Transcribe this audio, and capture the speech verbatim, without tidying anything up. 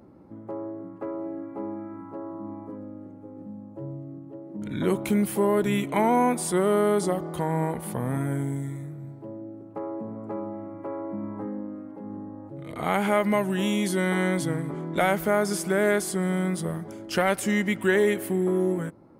Looking for the answers I can't find. I have my reasons and life has its lessons. I try to be grateful and